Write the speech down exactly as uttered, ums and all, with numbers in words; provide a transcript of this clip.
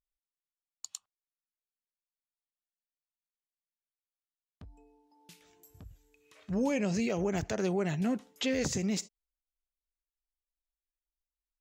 Buenos días, buenas tardes, buenas noches. En este